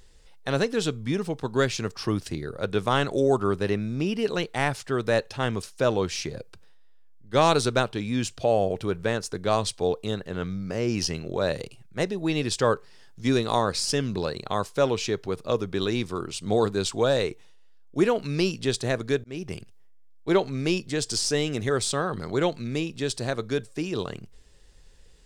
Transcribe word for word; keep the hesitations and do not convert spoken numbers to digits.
And I think there's a beautiful progression of truth here, a divine order that immediately after that time of fellowship, God is about to use Paul to advance the gospel in an amazing way. Maybe we need to start viewing our assembly, our fellowship with other believers more this way. We don't meet just to have a good meeting. We don't meet just to sing and hear a sermon. We don't meet just to have a good feeling.